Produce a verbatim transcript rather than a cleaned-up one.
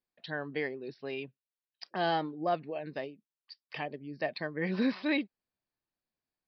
term very loosely. Um, loved ones, I kind of use that term very loosely